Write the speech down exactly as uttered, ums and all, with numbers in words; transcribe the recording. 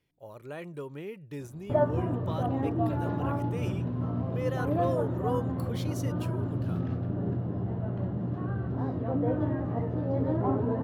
Orlando में Disney world park में कदम रखते ही मेरा रोम-रोम खुशी से झूम उठा।